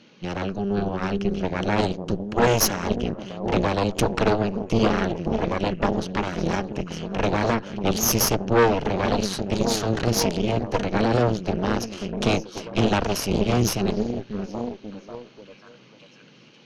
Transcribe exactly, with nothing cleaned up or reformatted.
enseñar algo nuevo a alguien, regala el tú puedes a alguien, regala el yo creo en ti a alguien, regala el vamos para adelante, regala el sí se puede, regala el soy resiliente, regala a los demás que en la resiliencia, en el